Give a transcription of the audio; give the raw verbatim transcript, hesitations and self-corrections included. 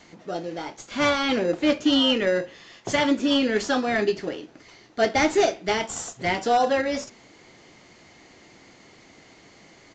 whether that's ten or fifteen or seventeen or somewhere in between. But that's it. That's, that's all there is.